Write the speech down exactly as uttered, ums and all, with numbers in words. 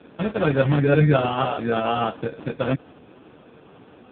Pero ya, ya, ya se, se está